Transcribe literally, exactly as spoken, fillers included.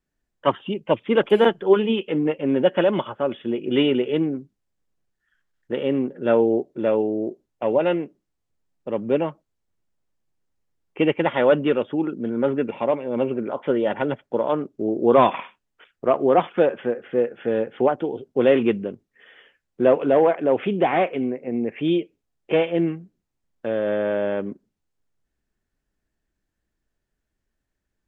تفصيل تفصيله كده تقول لي ان ان ده كلام ما حصلش. ليه؟ ليه؟ لان لان لو لو اولا ربنا كده كده هيودي الرسول من المسجد الحرام الى المسجد الاقصى، دي قالها لنا في القران، و- وراح وراح في في في في, في وقت قليل جدا. لو لو لو في ادعاء ان ان في كائن آم،